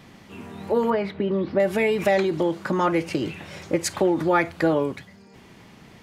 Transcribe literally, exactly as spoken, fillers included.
Always been a very valuable commodity. It's called white gold.